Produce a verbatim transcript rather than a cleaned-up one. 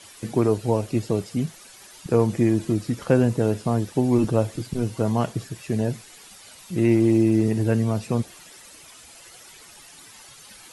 God of War qui est sorti. Donc euh, c'est aussi très intéressant. Je trouve le graphisme vraiment exceptionnel et les animations